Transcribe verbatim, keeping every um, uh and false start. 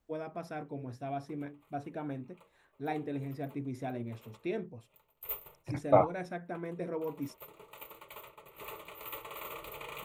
pueda pasar como está básicamente la inteligencia artificial en estos tiempos. Si se logra exactamente robotizar